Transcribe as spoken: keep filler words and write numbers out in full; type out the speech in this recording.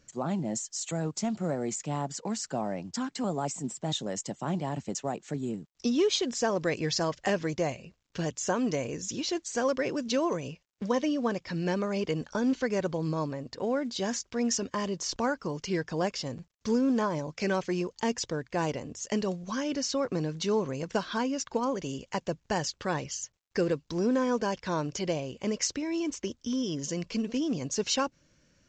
blindness, stroke, temporary scabs, or scarring. Talk to a licensed specialist to find out if it's right for you. You should celebrate yourself every day, but some days you should celebrate with jewelry. Whether you want to commemorate an unforgettable moment or just bring some added sparkle to your collection, Blue Nile can offer you expert guidance and a wide assortment of jewelry of the highest quality at the best price. Go to Blue Nile dot com today and experience the ease and convenience of shopping.